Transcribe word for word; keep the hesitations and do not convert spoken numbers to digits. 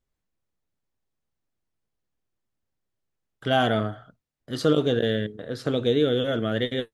Claro, eso es lo que te- eso es lo que digo yo, el Madrid.